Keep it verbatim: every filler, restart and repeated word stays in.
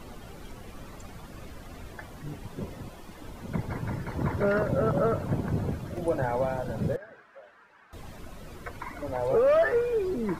เออเออเออกูบ่น่าว่านั่นเด้อบ่น่าว่าเฮ้ย